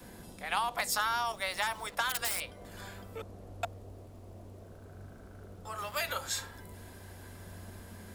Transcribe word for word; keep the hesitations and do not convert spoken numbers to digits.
Que no, pesado, que ya es muy tarde. Por lo menos.